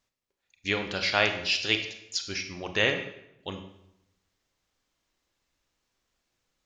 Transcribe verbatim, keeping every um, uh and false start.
Wir unterscheiden strikt zwischen Modell und